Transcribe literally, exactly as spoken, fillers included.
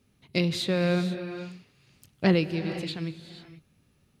És uh, eléggé vicces, amik